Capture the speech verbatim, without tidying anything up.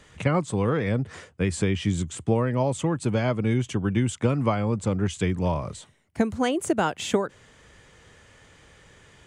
counselor, and they say she's exploring all sorts of avenues to reduce gun violence under state laws. Complaints about short